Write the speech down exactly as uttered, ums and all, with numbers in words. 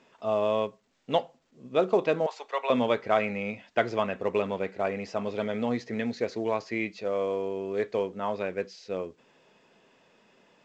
Uh, no, veľkou témou sú problémové krajiny, takzvané problémové krajiny. Samozrejme, mnohí s tým nemusia súhlasiť. Uh, je to naozaj vec uh,